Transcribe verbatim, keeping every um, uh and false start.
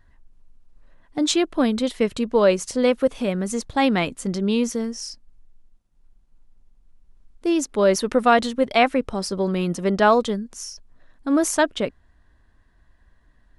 And she appointed fifty boys to live with him as his playmates and amusers. These boys were provided with every possible means of indulgence, and were subject